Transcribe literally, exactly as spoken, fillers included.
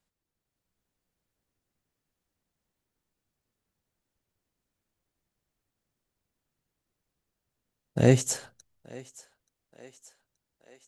Echt?